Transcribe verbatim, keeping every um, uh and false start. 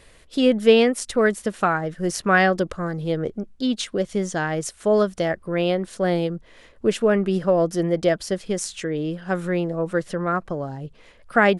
He advanced towards the five, who smiled upon him, each with his eyes full of that grand flame which one beholds in the depths of history hovering over Thermopylae, cried